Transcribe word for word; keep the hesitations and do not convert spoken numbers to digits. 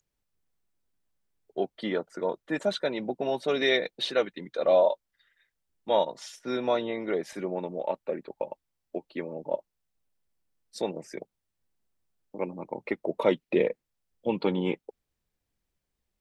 大きいやつが。で、確かに僕もそれで調べてみたら、まあ、数万円ぐらいするものもあったりとか、大きいものが。そうなんですよ。だからなんか結構買いって、本当に